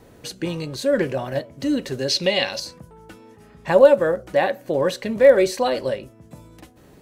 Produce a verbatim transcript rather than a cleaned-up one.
being exerted on it due to this mass. However, that force can vary slightly.